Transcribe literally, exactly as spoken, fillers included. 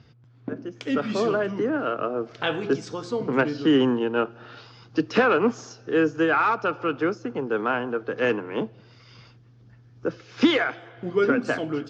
That is the whole idea of ah oui, this machine, you know. Deterrence is the art of producing in the mind of the enemy the fear to attack.